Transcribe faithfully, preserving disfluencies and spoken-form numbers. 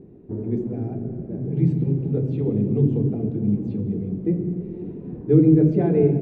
questa ristrutturazione, non soltanto edilizia ovviamente. Devo ringraziare